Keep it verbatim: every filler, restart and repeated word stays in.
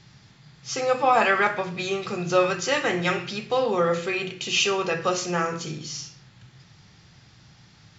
Singapore had a rep of being conservative and young people were afraid to show their personalities